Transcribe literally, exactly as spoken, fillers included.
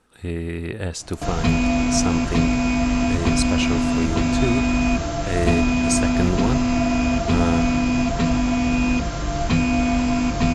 uh, has to find something uh, special for you too. Uh, the second one. Uh,